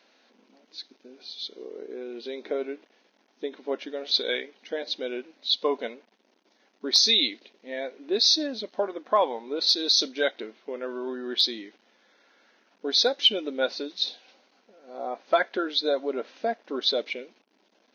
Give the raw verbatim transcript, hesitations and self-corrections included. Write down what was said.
Let's get this. So it is encoded. Think of what you're going to say. Transmitted. Spoken. Received. And this is a part of the problem. This is subjective whenever we receive. Reception of the message. Uh, factors that would affect reception.